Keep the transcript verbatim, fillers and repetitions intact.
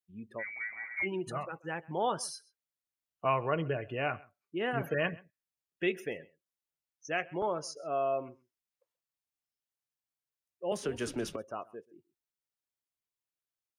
You talk. We didn't even talk oh. about Zach Moss. Oh, running back, yeah. Yeah. You a fan? Big fan. Zach Moss um, also just missed my top fifty.